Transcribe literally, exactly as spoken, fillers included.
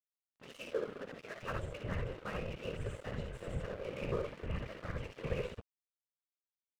Two, the pure calcium added by a suspension system enabling connected articulation.